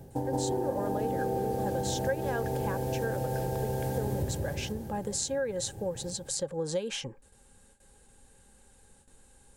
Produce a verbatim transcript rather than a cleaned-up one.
And sooner or later, we will have a straight-out capture of a complete film expression by the serious forces of civilization.